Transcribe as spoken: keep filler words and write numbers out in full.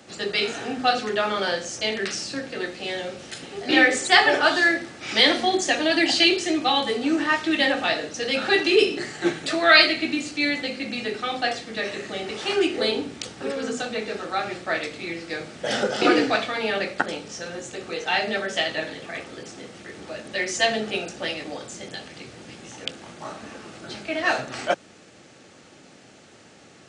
The bass umpas were done on a standard circular piano. And there are seven other manifolds, seven other shapes involved, and you have to identify them. So they could be tori, they could be spheres, they could be the complex projective plane, the Cayley plane, which was the subject of a Rogers project two years ago, or the quaterniotic plane. So that's the quiz. I've never sat down and tried to listen it through, but there's seven things playing at once in that particular piece. So check it out.